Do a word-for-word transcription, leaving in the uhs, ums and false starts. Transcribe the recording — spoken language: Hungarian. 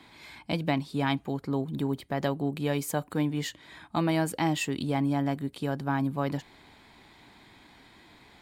Egyben hiánypótló gyógypedagógiai szakkönyv is, amely az első ilyen jellegű kiadvány Vajda